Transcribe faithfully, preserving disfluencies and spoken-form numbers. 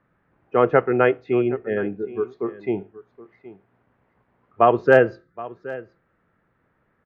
John chapter nineteen and verse thirteen. The Bible says, Bible says,